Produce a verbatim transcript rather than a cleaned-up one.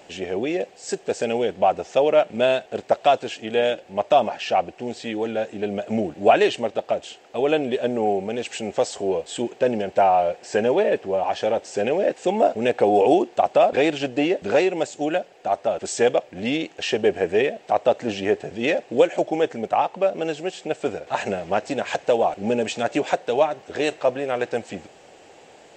جهوية. ست سنوات بعد الثورة ما ارتقاتش إلى مطامح الشعب التونسي ولا إلى المأمول. وعليش ما ارتقاتش؟ أولا لأنه ماناش باش نفسخوا سوء تنمية متاع سنوات وعشرات السنوات، ثم هناك وعود تعطات غير جدية غير مسؤولة تعطات في السابق للشباب هذايا، تعطات للجهات هذيا، والحكومات المتعاقبة ما نجمتش تنفذها. احنا ما عطينا حتى وعد وما باش نعطيو حتى وعد غير قابلين على تنفيذه.